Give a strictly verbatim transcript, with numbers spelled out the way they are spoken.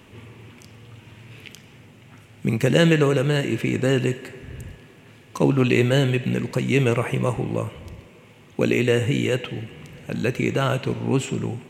من كلام العلماء في ذلك قول الإمام ابن القيم رحمه الله: والإلهية التي دعت الرسل